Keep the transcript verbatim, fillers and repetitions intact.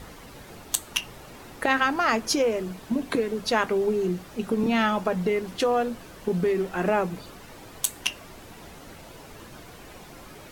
Kaka me acel mukelo cato wil i kunyango pa del col obedo arabu.